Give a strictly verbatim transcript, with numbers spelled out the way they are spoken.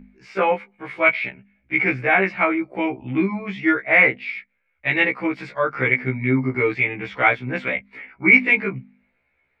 self-reflection, because that is how you, quote, lose your edge. And then it quotes this art critic who knew Gagosian and describes him this way. We think of